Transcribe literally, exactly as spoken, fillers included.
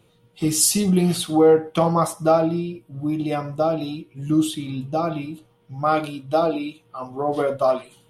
His siblings were Thomas Daly, William Daly, Lucille Daly, Maggie Daly, and Robert Daly.